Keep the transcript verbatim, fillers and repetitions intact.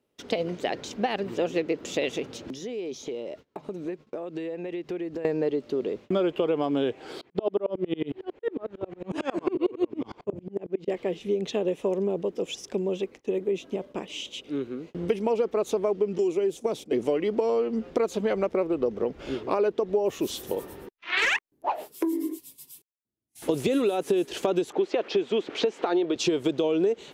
Oszczędzać bardzo, żeby przeżyć. Żyje się od, od emerytury do emerytury. Emeryturę mamy dobrą i no, nie ma dobrą. Ja mam dobrą. Powinna być jakaś większa reforma, bo to wszystko może któregoś dnia paść. Mhm. Być może pracowałbym dłużej z własnej woli, bo pracę miałem naprawdę dobrą, mhm. ale to było oszustwo. Od wielu lat trwa dyskusja, czy ZUS przestanie być wydolny.